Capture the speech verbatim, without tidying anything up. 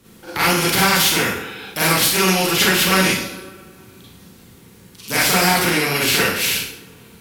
I'm the pastor, and I'm stealing all the church money. That's not happening in the church.